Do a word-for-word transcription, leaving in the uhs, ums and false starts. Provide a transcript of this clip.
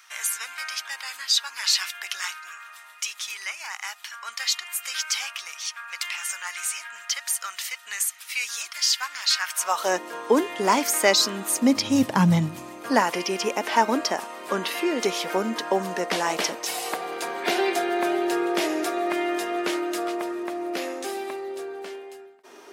ist, wenn wir dich bei deiner Schwangerschaft begleiten. Die Kilea-App unterstützt dich täglich mit personalisierten Tipps und Fitness für jede Schwangerschaftswoche und Live-Sessions mit Hebammen. Lade dir die App herunter und fühl dich rundum begleitet.